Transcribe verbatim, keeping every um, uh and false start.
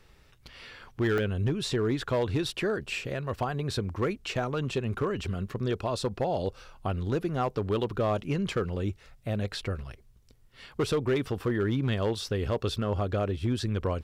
We're in a new series called His Church, and we're finding some great challenge and encouragement from the Apostle Paul on living out the will of God internally and externally. We're so grateful for your emails. They help us know how God is using the broadcast.